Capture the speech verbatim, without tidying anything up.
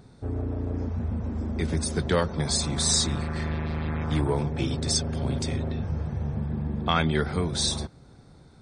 If it's the darkness you seek, you won't be disappointed. I'm your host,